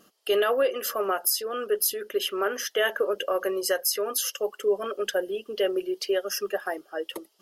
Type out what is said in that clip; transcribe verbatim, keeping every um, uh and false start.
Genaue Informationen bezüglich Mannstärke und Organisationsstrukturen unterliegen der militärischen Geheimhaltung.